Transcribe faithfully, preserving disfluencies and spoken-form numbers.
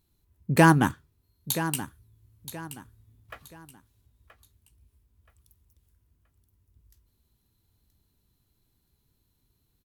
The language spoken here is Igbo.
Ghana, Ghana, Ghana, Ghana.